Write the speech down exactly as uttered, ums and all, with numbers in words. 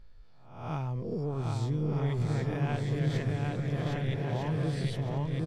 Um, or zoom.